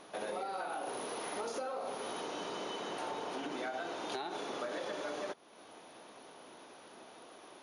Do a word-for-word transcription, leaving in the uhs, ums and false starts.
Wah, Master. Hah?